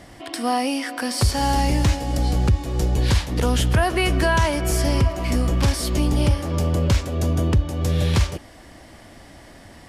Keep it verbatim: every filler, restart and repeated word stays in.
Твоих касаюсь, дрожь пробегает цепью по спине.